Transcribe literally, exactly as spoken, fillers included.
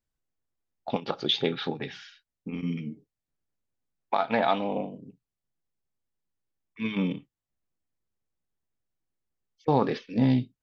混雑しているそうです。うん。まあね、あの、うん。そうですね。